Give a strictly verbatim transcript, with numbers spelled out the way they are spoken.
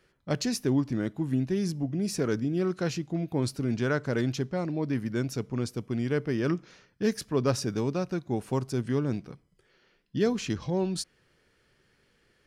Aceste ultime cuvinte izbucniseră din el ca și cum constrângerea care începea în mod evident să pună stăpânire pe el explodase deodată cu o forță violentă. Eu și Holmes